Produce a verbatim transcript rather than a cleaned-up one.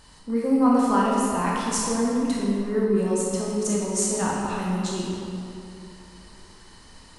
Wriggling on the flat of his back, he squirmed between the rear wheels until he was able to sit up behind the Jeep.